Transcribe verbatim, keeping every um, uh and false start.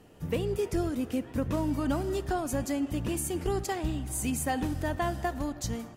Venditori che propongono ogni cosa, gente che si incrocia e si saluta ad alta voce.